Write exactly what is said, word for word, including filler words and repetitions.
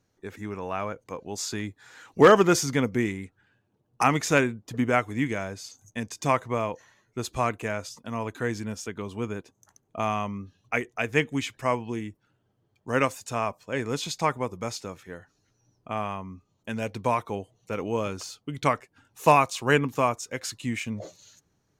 if he would allow it, but we'll see. Wherever this is going to be, I'm excited to be back with you guys and to talk about this podcast and all the craziness that goes with it. Um, I, I think we should probably, right off the top, hey, let's just talk about the best stuff here. Um, and that debacle that it was. We could talk thoughts, random thoughts, execution,